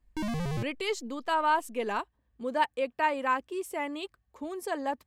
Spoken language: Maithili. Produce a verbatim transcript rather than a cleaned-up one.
ब्रिटिश दूतावास गेलाह मुदा एकटा इराकी सैनिक खूनसँ लथपथ